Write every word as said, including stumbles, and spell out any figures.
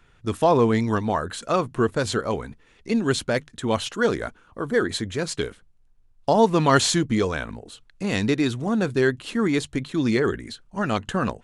The following remarks of Professor Owen in respect to Australia are very suggestive. All the marsupial animals, and it is one of their curious peculiarities, are nocturnal.